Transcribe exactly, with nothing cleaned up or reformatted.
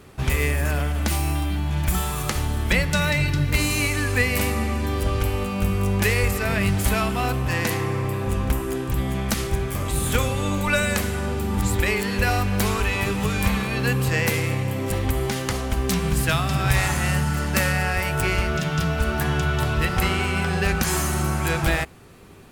Her vender en milvind, blæser en sommerdag, og solen smelter på det røde tag. Så er han der igen, den lille gule mand.